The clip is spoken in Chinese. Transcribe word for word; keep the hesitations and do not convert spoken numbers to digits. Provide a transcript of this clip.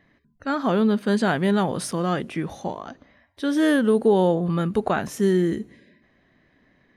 刚好用的分享里面让我收到一句话，就是如果我们不管是